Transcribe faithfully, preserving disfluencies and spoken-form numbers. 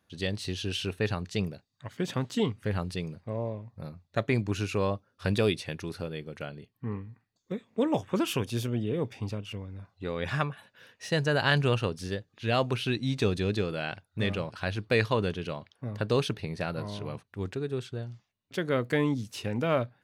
时间其实是非常近的、哦、非常近非常近的哦，嗯，它并不是说很久以前注册的一个专利。嗯，哎，我老婆的手机是不是也有屏下指纹的？有呀，现在的安卓手机只要不是一九九九的那种、嗯、还是背后的这种、嗯、它都是屏下的指纹、哦、我这个就是的呀。这个跟以前的